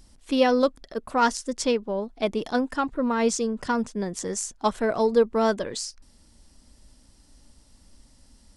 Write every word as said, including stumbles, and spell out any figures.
Thea looked across the table at the uncompromising countenances of her older brothers.